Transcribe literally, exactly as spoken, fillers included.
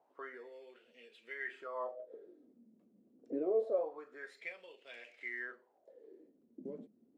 pre-oiled, and it's very sharp. And also with this Camel Pack here, what's